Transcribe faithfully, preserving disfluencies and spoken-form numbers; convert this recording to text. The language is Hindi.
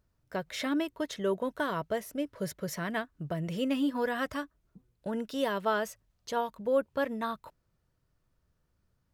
कक्षा में कुछ लोगों का आपस में फुसफुसाना बंद ही नहीं हो रहा था। उनकी आवाज चॉकबोर्ड पर नाखु